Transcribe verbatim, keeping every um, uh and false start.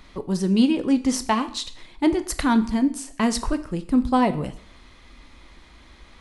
but was immediately dispatched and its contents as quickly complied with.